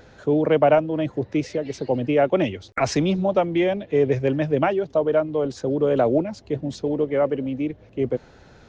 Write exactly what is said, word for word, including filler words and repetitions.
G U reparando una injusticia que se cometía con ellos. Asimismo, también eh, desde el mes de mayo está operando el seguro de lagunas, que es un seguro que va a permitir que